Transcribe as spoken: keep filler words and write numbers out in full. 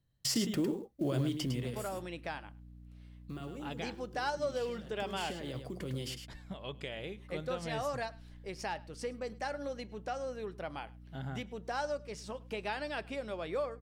msitu wa miti mirefu. Dominicana. Diputado de ultramar. Ok. Entonces ahora, exacto, se inventaron los diputados de ultramar. Ajá. Diputados que, son, que ganan aquí en Nueva York.